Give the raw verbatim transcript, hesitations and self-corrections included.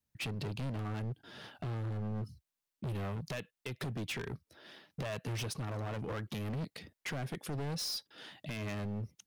and dig in on, um, you know, that it could be true that there's just not a lot of organic traffic for this, and